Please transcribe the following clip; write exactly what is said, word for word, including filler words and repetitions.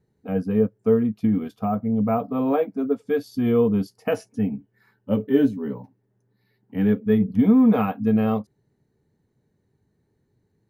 Isaiah thirty-two is talking about the length of the fifth seal, this testing of Israel. And if they do not denounce